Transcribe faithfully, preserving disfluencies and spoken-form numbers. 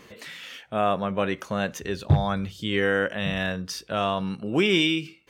Uh, my buddy Clint is on here, and um, we